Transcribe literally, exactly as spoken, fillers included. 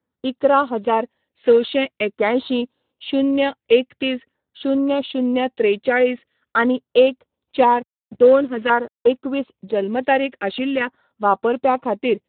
इकरा हजार सशें एक्यांयशीं शून्य एकतीस शून्य शून्य त्रेचाळीस आनी एक चार दोन हजार एकवीस जल्म तारीख आशिल्ल्या वापरप्या खातीर